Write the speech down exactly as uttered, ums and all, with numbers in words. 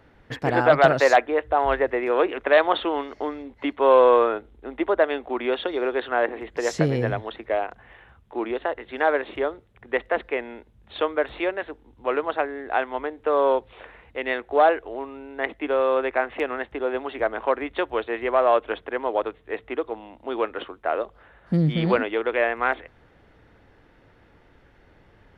Para es otra otros... parcela. Aquí estamos, ya te digo, hoy traemos un, un tipo un tipo también curioso. Yo creo que es una de esas historias sí. también de la música curiosa. Es una versión de estas que son versiones, volvemos al, al momento en el cual un estilo de canción, un estilo de música, mejor dicho, pues es llevado a otro extremo o a otro estilo con muy buen resultado. Uh-huh. Y bueno, yo creo que además